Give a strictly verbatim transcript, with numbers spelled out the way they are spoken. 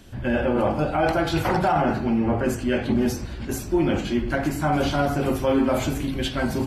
Europy, ale także fundament Unii Europejskiej, jakim jest spójność, czyli takie same szanse rozwoju dla wszystkich mieszkańców